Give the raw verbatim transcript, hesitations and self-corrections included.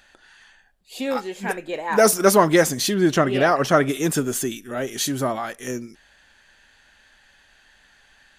She was just trying to get out. That's that's what I'm guessing. She was either trying to yeah. get out or trying to get into the seat, right? She was all like, and